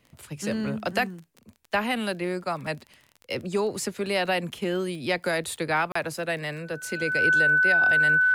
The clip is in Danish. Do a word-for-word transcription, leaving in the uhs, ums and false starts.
for eksempel. Mm, og der, mm. der handler det jo ikke om, at jo, selvfølgelig er der en kæde i, jeg gør et stykke arbejde, og så er der en anden, der tillægger et eller andet der, og en anden.